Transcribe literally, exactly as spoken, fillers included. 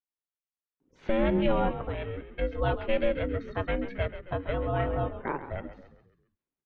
San Joaquin is located in the southern tip of Iloilo Province.